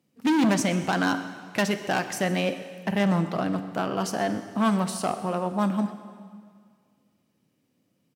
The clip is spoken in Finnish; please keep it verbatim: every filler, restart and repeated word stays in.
viimeisimpänä käsittääkseni remontoinut tällaisen Hangossa olevan vanhan